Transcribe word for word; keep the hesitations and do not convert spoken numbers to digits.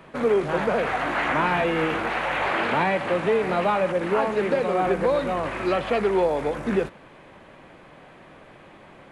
Mai, ma è così, ma vale per gli uomini. Anzi, è bello, vale per voi lasciate l'uomo.